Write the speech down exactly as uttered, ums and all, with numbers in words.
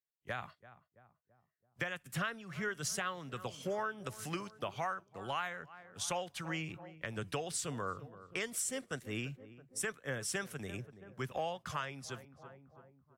Yeah. That at the time you hear the sound of the horn, the flute, the harp, the lyre, the psaltery, and the dulcimer in sympathy, symp- uh, symphony with all kinds of